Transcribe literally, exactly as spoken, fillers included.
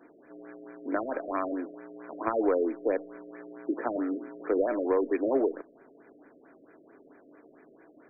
not on highways that become, for them, a road to nowhere.